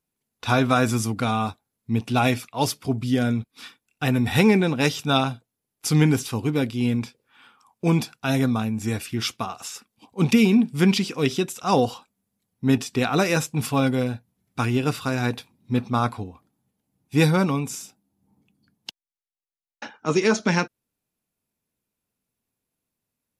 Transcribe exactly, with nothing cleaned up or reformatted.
teilweise sogar mit Live ausprobieren, einem hängenden Rechner, zumindest vorübergehend, und allgemein sehr viel Spaß. Und den wünsche ich euch jetzt auch mit der allerersten Folge Barrierefreiheit mit Marco. Wir hören uns. Also erstmal herzlich